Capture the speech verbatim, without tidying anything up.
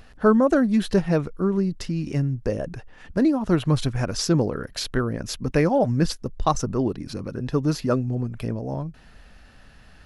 Her mother used to have early tea in bed. Many authors must have had a similar experience, but they all missed the possibilities of it until this young woman came along.